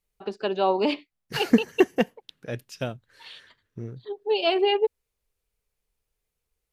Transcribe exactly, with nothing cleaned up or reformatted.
वापस कर जाओगे। अच्छा। हम्म। भाई ऐसे ऐसे